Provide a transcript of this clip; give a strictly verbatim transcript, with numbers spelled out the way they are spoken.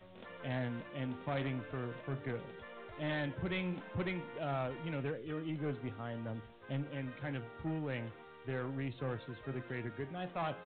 and and fighting for, for good, and putting putting uh, you know their, their egos behind them, and, and kind of pooling their resources for the greater good. And I thought